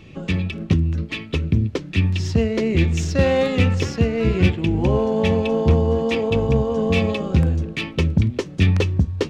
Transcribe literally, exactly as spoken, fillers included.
Say it, say it, say it, Lord.